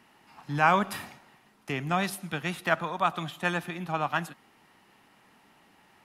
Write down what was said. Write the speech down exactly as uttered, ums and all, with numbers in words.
Laut dem neuesten Bericht der Beobachtungsstelle für Intoleranz